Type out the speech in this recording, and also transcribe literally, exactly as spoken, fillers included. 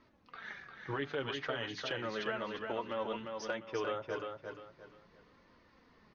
Refurbished trains generally ran on the Port Melbourne, St Kilda,